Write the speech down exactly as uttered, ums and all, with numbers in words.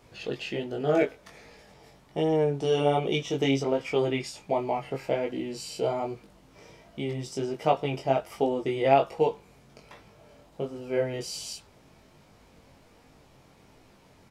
Actually tune the note. And um, each of these electrolytics, one microfarad, is um, used as a coupling cap for the output of the various